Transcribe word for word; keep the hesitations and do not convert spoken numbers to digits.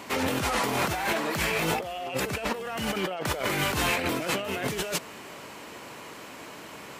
क्या प्रोग्राम बन रहा है आपका? मैं सुना मैं